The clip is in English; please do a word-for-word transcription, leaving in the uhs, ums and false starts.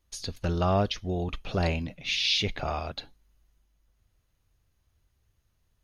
west of the large walled plain Schickard.